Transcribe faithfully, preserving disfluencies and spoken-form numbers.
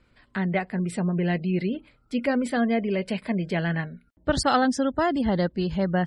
Anda akan bisa membela diri jika misalnya dilecehkan di jalanan. Persoalan serupa dihadapi Heba